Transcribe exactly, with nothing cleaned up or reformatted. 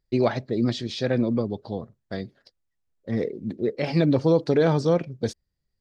يجي واحد تلاقيه ماشي في الشارع نقول له يا بكار، فاهم؟ آه، احنا بناخدها بطريقه هزار، بس